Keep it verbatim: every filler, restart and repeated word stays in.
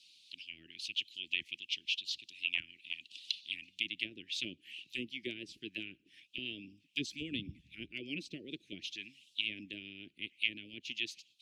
and hard. It was such a cool day for the church to just get to hang out and, and be together. So thank you guys for that. Um, this morning, I, I want to start with a question, and uh, and I want you just